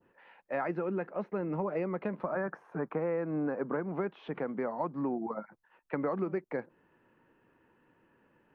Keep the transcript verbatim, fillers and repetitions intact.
آه، عايز اقول لك اصلا ان هو ايام ما كان في اياكس كان ابراهيموفيتش كان بيقعد له كان بيقعد له دكه.